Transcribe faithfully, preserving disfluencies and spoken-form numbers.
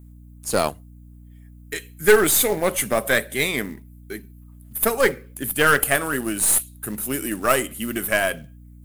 So it, there was so much about that game. It felt like if Derrick Henry was completely right, he would have had